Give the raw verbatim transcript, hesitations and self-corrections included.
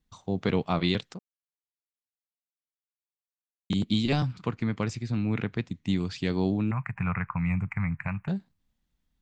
Ojo, pero abierto. Y, y ya, porque me parece que son muy repetitivos. Y hago uno que te lo recomiendo, que me encanta.